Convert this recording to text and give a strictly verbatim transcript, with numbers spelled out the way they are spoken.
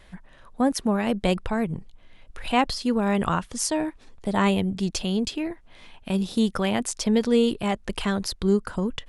Once more I beg pardon. Perhaps you are an officer, that I am detained here?" And he glanced timidly at the Count's blue coat.